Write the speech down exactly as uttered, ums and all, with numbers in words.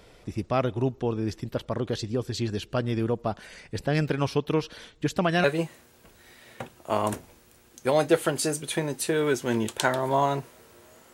participar grupos de distintas parroquias y diócesis de España y de Europa están entre nosotros. Yo esta mañana... Um, the only difference is between the two is when you power them on.